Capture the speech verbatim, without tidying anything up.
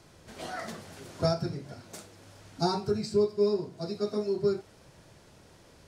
प्राथमिकता आंतरिक स्रोत को अधिकतम उपयोग